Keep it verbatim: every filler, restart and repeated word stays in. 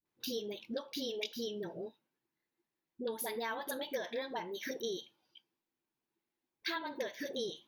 ทีมในลูกทีมในทีมหนูหนูสัญญาว่าจะไม่เกิดเรื่องแบบนี้ขึ้นอีกถ้ามันเกิดขึ้นอีก